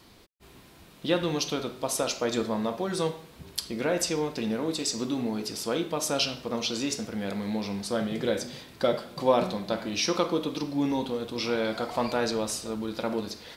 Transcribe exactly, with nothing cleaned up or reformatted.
Я думаю, что этот пассаж пойдет вам на пользу. Играйте его, тренируйтесь, выдумывайте свои пассажи, потому что здесь, например, мы можем с вами играть как кварту, так и еще какую-то другую ноту, это уже как фантазия у вас будет работать.